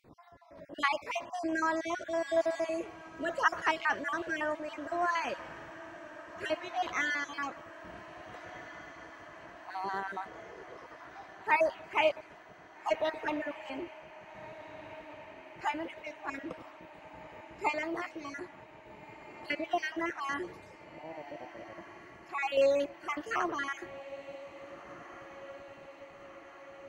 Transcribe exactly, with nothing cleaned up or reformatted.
ใครใครตื่นนอนแล้วเอ่ยเมื่อเช้าใครอาบน้ำมาโรงเรียนด้วยใครไม่ได้อาบใครใครใครเป็นฟันโรงเรียนใครไม่ได้เป็นฟันใครล้างหน้าคะใครไม่ได้ล้างหน้าคะใครทานข้าวมา